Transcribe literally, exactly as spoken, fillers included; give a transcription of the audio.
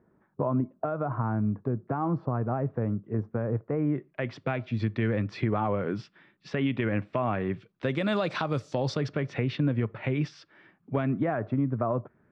But on the other hand, the downside, I think, is that if they expect you to do it in two hours, say you do it in five, they're going to like have a false expectation of your pace when, yeah, junior developer